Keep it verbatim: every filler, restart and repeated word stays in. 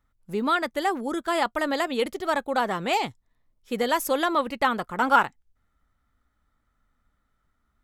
விமானத்துல ஊறுகாய், அப்பளமெல்லாம் எடுத்துட்டு வரக் கூடாதாமே. இதெல்லாம் சொல்லாம விட்டுட்டான் அந்த கடன்காரன்.